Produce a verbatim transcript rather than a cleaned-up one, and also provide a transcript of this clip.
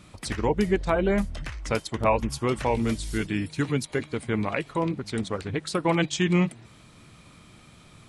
robige Teile. Seit zweitausendzwölf haben wir uns für die Tube Inspector Firma Icon bzw. Hexagon entschieden.